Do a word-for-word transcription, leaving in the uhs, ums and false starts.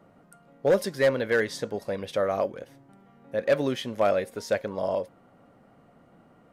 Well, let's examine a very simple claim to start out with, that evolution violates the second law of